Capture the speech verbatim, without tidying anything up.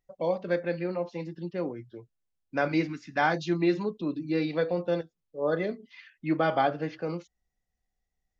A porta vai para mil novecentos e trinta e oito. Na mesma cidade e o mesmo tudo. E aí vai contando essa história e o babado vai ficando